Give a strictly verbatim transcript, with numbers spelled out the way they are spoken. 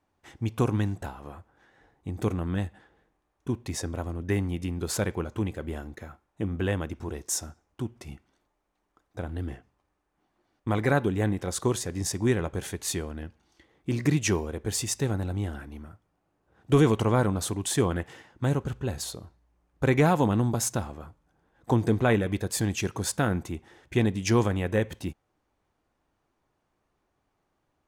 Mi tormentava. Intorno a me tutti sembravano degni di indossare quella tunica bianca, emblema di purezza, tutti, tranne me. Malgrado gli anni trascorsi ad inseguire la perfezione, il grigiore persisteva nella mia anima. Dovevo trovare una soluzione, ma ero perplesso. Pregavo, ma non bastava. Contemplai le abitazioni circostanti, piene di giovani adepti